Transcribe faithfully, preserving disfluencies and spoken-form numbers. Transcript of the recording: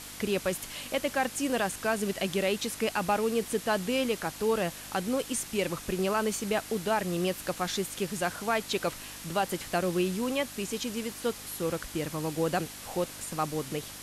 Крепость. Эта картина рассказывает о героической обороне цитадели, которая одной из первых приняла на себя удар немецко-фашистских захватчиков двадцать второго июня тысяча девятьсот сорок первого года. Вход свободный.